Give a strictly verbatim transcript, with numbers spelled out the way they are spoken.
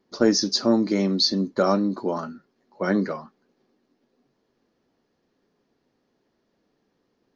It plays its home games in Dongguan, Guangdong.